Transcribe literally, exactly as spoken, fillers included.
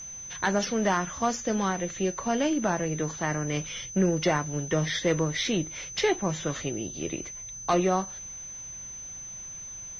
ازشون درخواست معرفی کالایی برای دختران نوجوان داشته باشید چه پاسخی میگیرید؟ آیا